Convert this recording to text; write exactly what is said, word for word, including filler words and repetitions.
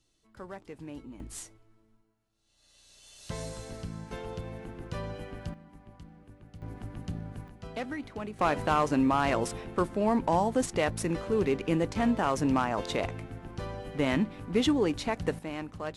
Corrective maintenance. Every twenty-five thousand miles, perform all the steps included in the ten thousand mile check. Then, visually check the fan clutch